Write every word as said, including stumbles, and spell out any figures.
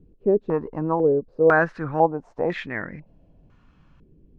catch it in the loop so as to hold it stationary.